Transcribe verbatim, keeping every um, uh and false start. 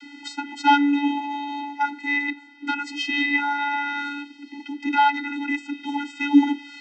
stanno usando anche dalla Sicilia in tutti i rami, categorie F due, F uno.